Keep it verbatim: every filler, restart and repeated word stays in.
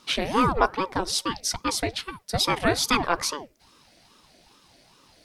Als je heel makkelijk kan switchen tussen rust en actie.